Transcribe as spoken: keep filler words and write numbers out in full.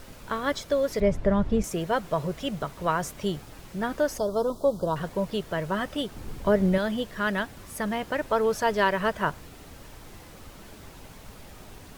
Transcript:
आज तो उस रेस्तरां की सेवा बहुत ही बकवास थी। ना तो सर्वरों को ग्राहकों की परवाह थी और न ही खाना समय पर परोसा जा रहा था।